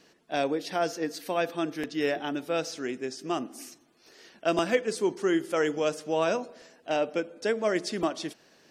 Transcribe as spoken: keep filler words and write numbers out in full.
uh, which has its five hundred year anniversary this month. Um, I hope this will prove very worthwhile, uh, but don't worry too much if